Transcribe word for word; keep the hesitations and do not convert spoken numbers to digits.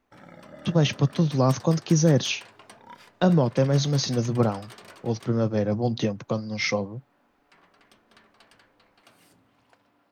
Tu vais para todo lado quando quiseres. A moto é mais uma cena de verão ou de primavera, bom tempo, quando não chove.